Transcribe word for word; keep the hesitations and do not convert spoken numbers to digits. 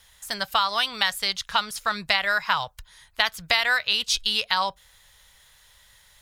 And the following message comes from BetterHelp. That's Better, H E L P.